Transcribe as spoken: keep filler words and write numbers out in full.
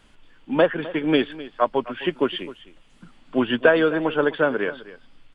μέχρι στιγμής από τους είκοσι που ζητάει ο Δήμος Αλεξάνδρειας